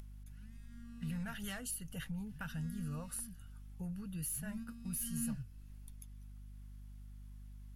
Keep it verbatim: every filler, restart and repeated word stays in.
Le mariage se termine par un divorce au bout de cinq ou six ans.